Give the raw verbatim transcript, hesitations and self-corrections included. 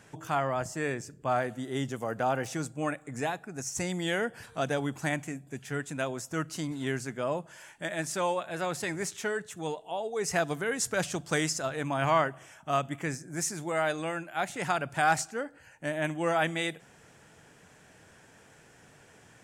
Kairos is by the age of our daughter. She was born exactly the same year uh, that we planted the church, and that was thirteen years ago. And, and so, as I was saying, this church will always have a very special place uh, in my heart uh, because this is where I learned actually how to pastor and, and where I made